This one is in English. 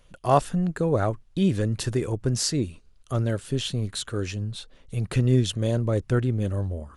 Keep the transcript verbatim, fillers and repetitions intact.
often go out even to the open sea on their fishing excursions in canoes manned by thirty men or more.